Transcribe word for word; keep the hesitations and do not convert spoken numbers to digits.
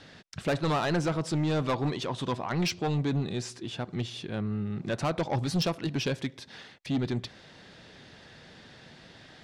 Vielleicht nochmal eine Sache zu mir, warum ich auch so drauf angesprungen bin, ist, ich habe mich ähm, in der Tat doch auch wissenschaftlich beschäftigt, viel mit dem